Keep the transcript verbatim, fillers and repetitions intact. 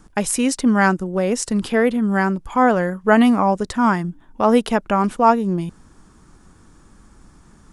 I seized him round the waist and carried him round the parlour, running all the time, while he kept on flogging me.